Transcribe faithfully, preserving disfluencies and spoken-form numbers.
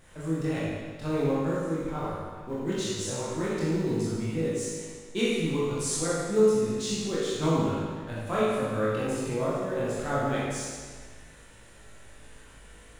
every day, telling him what earthly power, what riches, and what great dominions would be his, if he would but swear fealty to the chief witch Domna, and fight for her against King Arthur and his proud knights.